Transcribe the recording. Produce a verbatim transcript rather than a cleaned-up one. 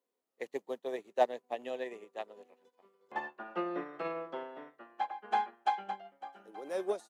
este encuentro de gitanos españoles y de gitanos de Rojeza. When I was